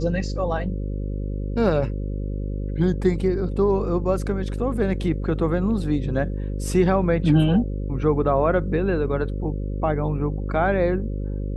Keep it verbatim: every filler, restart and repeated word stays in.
nesse online. É. Tem que, eu, tô, eu basicamente que tô vendo aqui, porque eu tô vendo uns vídeos, né? Se realmente uhum. for um jogo da hora, beleza. Agora, tipo, pagar um jogo caro, é